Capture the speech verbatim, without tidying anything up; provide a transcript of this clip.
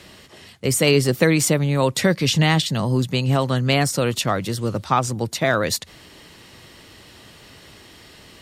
They say he's a thirty-seven-year-old Turkish national who's being held on manslaughter charges with a possible terrorist.